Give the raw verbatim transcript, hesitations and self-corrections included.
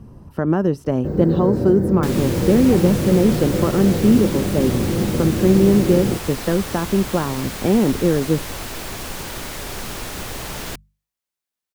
For Mother's Day, then Whole Foods Market. They're your destination for unbeatable savings, from premium goods to show-stopping flowers and irresistible